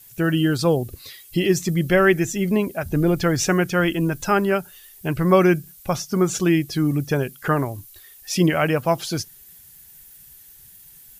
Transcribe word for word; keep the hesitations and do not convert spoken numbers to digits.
thirty years old. He is to be buried this evening at the military cemetery in Netanya and promoted posthumously to lieutenant colonel. Senior I D F officers